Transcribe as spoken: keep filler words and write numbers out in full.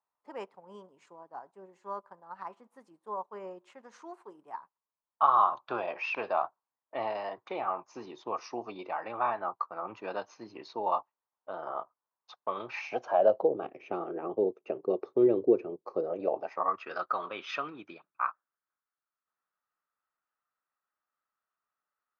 特别同意你说的，就是说可能还是自己做会吃得舒服一点。啊，对，是的，呃，这样自己做舒服一点。另外呢，可能觉得自己做，呃，从食材的购买上，然后整个烹饪过程，可能有的时候觉得更卫生一点吧。